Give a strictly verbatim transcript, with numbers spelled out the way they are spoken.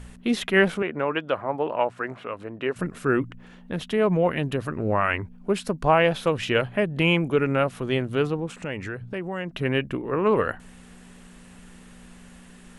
He scarcely noted the humble offerings of indifferent fruit, and still more indifferent wine, which the pious Sophia had deemed good enough for the invisible stranger they were intended to allure.